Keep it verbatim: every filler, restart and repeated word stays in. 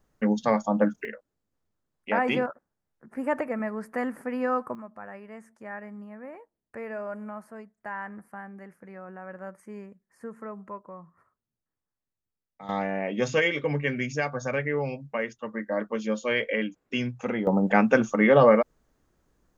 Me gusta bastante el frío. ¿Y a Ay, yo, ti? fíjate que me gusta el frío como para ir a esquiar en nieve, pero no soy tan fan del frío, la verdad sí, sufro un poco. Ah, yo soy, como quien dice, a pesar de que vivo en un país tropical, pues yo soy el team frío. Me encanta el frío, la verdad.